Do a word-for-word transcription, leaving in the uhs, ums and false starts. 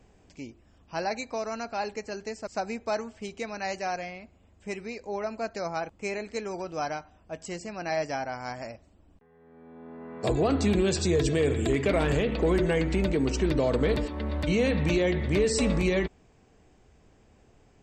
की। हालांकि कोरोना काल के चलते सभी पर्व फीके मनाए जा रहे हैं, फिर भी ओणम का त्योहार केरल के लोगों द्वारा अच्छे से मनाया जा रहा है। भगवंत यूनिवर्सिटी अजमेर लेकर आए हैं कोविड नाइन्टीन के मुश्किल दौर में बीए, बीएड, बीएससी, बीएड